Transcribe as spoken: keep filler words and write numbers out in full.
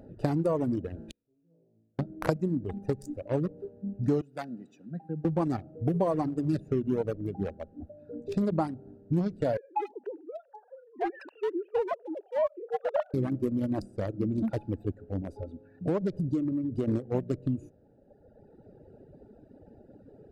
kendi alanıyla kadim bir teksti alıp gözden geçirmek ve bu bana bu bağlamda ne söylüyor olabilir diye bakmak. Şimdi ben Nuh hikayesi gemiye nasıl sığar? Geminin kaç metreküp olması lazım? Oradaki geminin gemi, oradaki